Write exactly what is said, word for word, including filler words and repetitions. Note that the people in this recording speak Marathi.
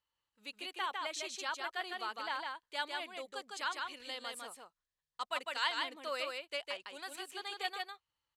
विक्रेता आपल्याशी ज्या प्रकारे वागला त्यामुळे डोकं जाम फिरलंय माझं. आपण काय म्हणतोय ते ऐकूनच घेतलं नाही त्यानं.